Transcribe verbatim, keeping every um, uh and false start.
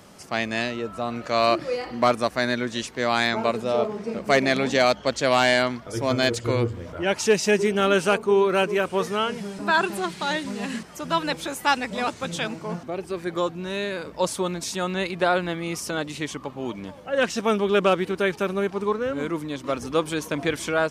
Fajne jedzonko, bardzo fajne ludzie śpiewają, bardzo fajne ludzie odpoczywają w słoneczku. Jak się siedzi na leżaku Radia Poznań? Bardzo fajnie. Cudowny przystanek dla odpoczynku. Bardzo wygodny, osłoneczniony, idealne miejsce na dzisiejsze popołudnie. A jak się pan w ogóle bawi tutaj w Tarnowie Podgórnym? Również bardzo dobrze, jestem pierwszy raz.